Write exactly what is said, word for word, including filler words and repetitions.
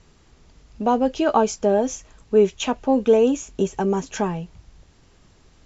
Barbecued Oysters with Chipotle Glaze IS A must Try